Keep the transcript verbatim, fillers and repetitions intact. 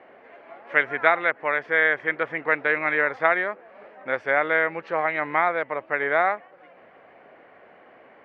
felicitarles por ese ciento cincuenta y uno aniversario, desearles muchos años más de prosperidad